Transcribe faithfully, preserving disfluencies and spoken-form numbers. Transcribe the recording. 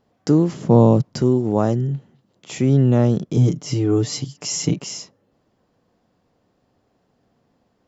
two four two one three nine eight zero six six